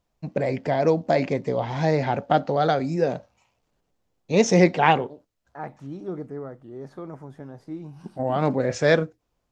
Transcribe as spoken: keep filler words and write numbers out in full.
comprar caro para el que te vas a dejar para toda la vida. Ese es el caro. Aquí, lo que te digo, aquí eso no funciona así. O bueno, puede ser.